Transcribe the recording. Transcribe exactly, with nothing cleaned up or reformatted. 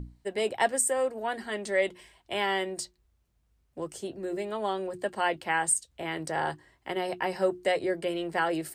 the big episode one hundred, and we'll keep moving along with the podcast. And uh, and I, I hope that you're gaining value